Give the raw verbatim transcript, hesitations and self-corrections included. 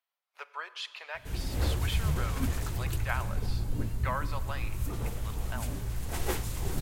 The bridge connects Swisher Road in Lake Dallas with Garza Lane in Little Elm.